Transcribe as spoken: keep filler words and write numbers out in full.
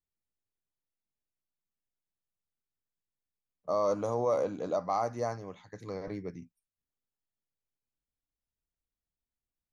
اه، اللي هو ال- الابعاد يعني والحاجات الغريبة دي.